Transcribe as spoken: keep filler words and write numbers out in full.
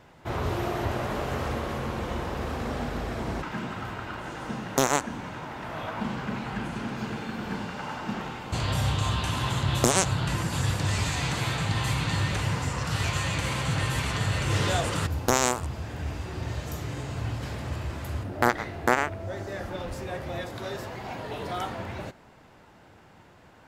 Right there, Phil. See that glass, please? On top?